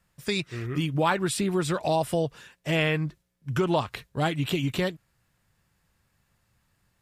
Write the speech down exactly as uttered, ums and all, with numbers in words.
Mm-hmm. The wide receivers are awful, and good luck, right? You can't, you can't